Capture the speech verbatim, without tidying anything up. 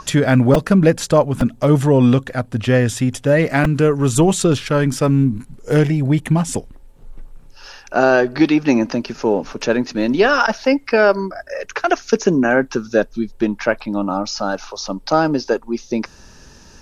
To and welcome. Let's start with an overall look at the J S E today and uh, resources showing some early weak muscle. Uh, good evening, and thank you for, for chatting to me. And yeah, I think um, it kind of fits a narrative that we've been tracking on our side for some time, is that we think